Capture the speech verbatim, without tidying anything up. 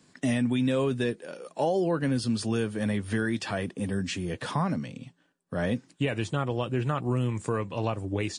And we know that uh, all organisms live in a very tight energy economy, right? Yeah, there's not a lot, there's not room for a, a lot of waste